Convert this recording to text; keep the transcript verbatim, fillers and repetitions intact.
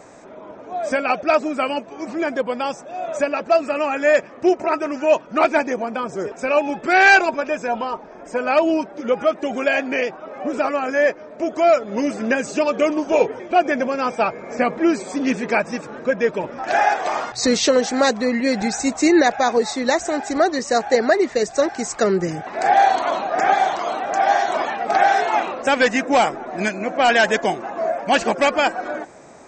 C'est la place où nous avons pris l'indépendance. C'est la place où nous allons aller pour prendre de nouveau notre indépendance. C'est là où nous perdons prêter serment. C'est là où le peuple togolais est né. Nous allons aller pour que nous naissions de nouveau. Prendre l'indépendance, c'est plus significatif que des cons. Ce changement de lieu du sit-in n'a pas reçu l'assentiment de certains manifestants qui scandaient. Ça veut dire quoi? Ne, ne pas aller à des cons. Moi, je ne comprends pas.